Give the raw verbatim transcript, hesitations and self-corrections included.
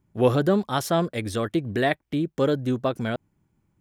वहदम Assam exotic black tea परत दिवपाक मेळ